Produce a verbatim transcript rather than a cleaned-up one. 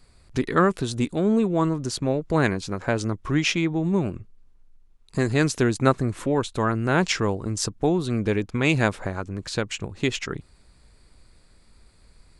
The Earth is the only one of the small planets that has an appreciable moon, and hence there is nothing forced or unnatural in supposing that it may have had an exceptional history.